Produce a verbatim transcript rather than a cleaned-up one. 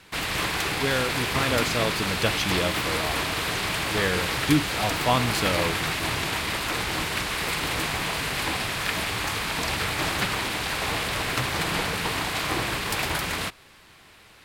where we find ourselves in the Duchy of Ferrara, where Duke Alfonso